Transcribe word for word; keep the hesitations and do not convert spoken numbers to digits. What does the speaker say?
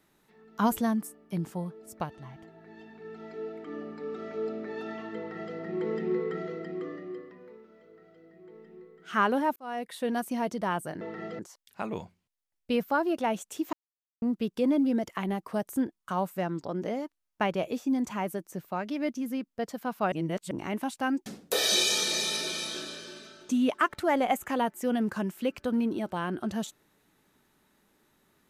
Auslandsinfo Spotlight. Hallo Herr Volk, schön, dass Sie heute da sind. Hallo. Bevor wir gleich tiefer gehen, beginnen wir mit einer kurzen Aufwärmrunde, bei der ich Ihnen Teilsätze vorgebe, die Sie bitte verfolgen. Einverstanden? Die aktuelle Eskalation im Konflikt um den Iran unterstützt